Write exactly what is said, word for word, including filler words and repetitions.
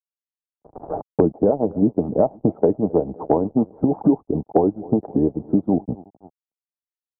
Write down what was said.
Voltaire erwies im ersten Schrecken seinen Freunden Zuflucht im preußischen Kleve zu suchen.